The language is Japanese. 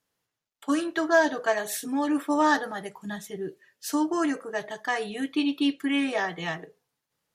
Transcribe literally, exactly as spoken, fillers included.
ポイントガードからスモールフォワードまでこなせる総合力が高いユーティリティプレーヤーである。